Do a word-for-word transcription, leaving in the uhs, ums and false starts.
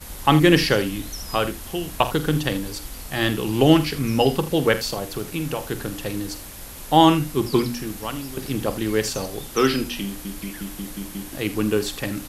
I'm going to show you how to pull Docker containers and launch multiple websites within Docker containers on Ubuntu running within W S L version two, a Windows ten